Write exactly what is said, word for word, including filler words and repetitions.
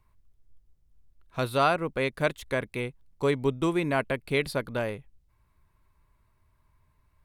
ਹਜ਼ਾਰ ਰੁਪਏ ਖਰਚ ਕਰਕੇ ਕੋਈ ਬੁੱਧੂ ਵੀ ਨਾਟਕ ਖੇਡ ਸਕਦਾ ਏ.